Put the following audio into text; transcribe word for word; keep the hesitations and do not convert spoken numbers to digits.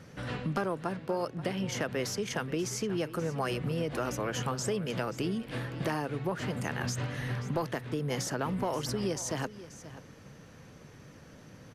برابر با ده شب سه شنبه سی و یکم ماه می دو هزار و شانزده میلادی در واشنگتن است. با تقدیم سلام و آرزوی صحت